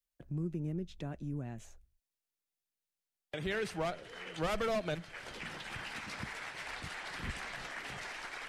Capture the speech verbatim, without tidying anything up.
moving image dot U S. And here's Ro- Robert Altman.